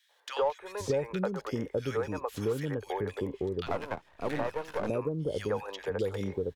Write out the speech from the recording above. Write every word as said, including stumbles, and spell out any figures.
ꯗꯣꯀꯨꯃꯦꯟꯁꯤꯡ ꯑꯗꯨꯕꯨꯗꯤ ꯂꯣꯏꯅꯃꯛ ꯐꯨꯜꯐꯤꯜ ꯑꯣꯏꯔꯕꯅꯤ ꯑꯗꯨꯅ ꯃꯦꯗꯥꯝꯗ ꯑꯗꯨꯝ ꯌꯧꯍꯟꯖꯔꯛꯂꯒꯦ